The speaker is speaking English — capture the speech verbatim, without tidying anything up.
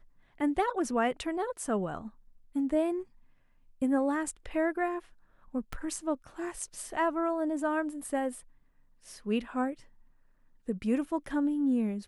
and that was why it turned out so well. And then, in the last paragraph, where Percival clasps Averil in his arms and says, "Sweetheart, the beautiful coming years